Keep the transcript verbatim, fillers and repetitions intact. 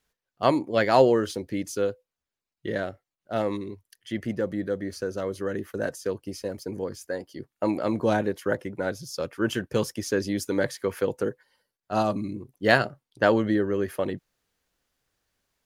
I'm like, I'll order some pizza. Yeah. Um, G P W W says I was ready for that Silky Samson voice. Thank you. I'm I'm glad it's recognized as such. Richard Pilsky says use the Mexico filter. Um, yeah, that would be a really funny